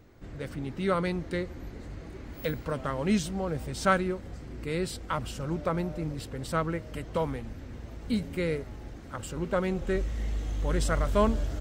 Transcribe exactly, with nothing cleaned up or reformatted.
definitivamente el protagonismo necesario que es absolutamente indispensable que tomen y que absolutamente por esa razón